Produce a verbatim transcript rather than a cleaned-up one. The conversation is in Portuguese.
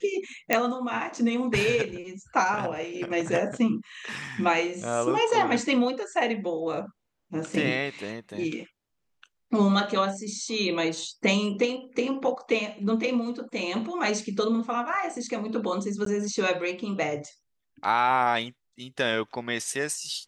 que ela não mate nenhum deles, tal, aí, mas é assim. É uma Mas, mas é, loucura. mas tem muita série boa, assim. Tem, tem, tem. E uma que eu assisti, mas tem, tem, tem um pouco tempo, não tem muito tempo, mas que todo mundo falava, ah, essa que é muito bom. Não sei se você assistiu, é Breaking Bad. Ah, en- então, eu comecei a assistir.